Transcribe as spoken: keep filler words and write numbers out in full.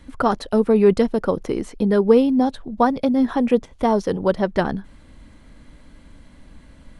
You've got over your difficulties in a way not one in a hundred thousand would have done.